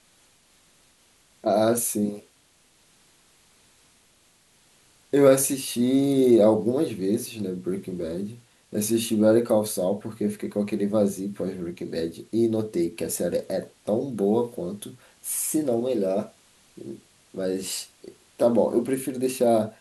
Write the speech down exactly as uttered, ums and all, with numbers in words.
Ah, sim. Eu assisti algumas vezes, né, Breaking Bad. Assisti Better Call Saul porque eu fiquei com aquele vazio pós Breaking Bad e notei que a série é tão boa quanto, se não melhor. Mas tá bom, eu prefiro deixar.